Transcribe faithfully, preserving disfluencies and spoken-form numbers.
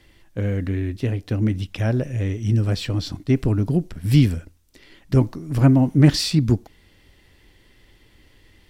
euh, le directeur médical et innovation en santé pour le groupe Vive. Donc vraiment, merci beaucoup.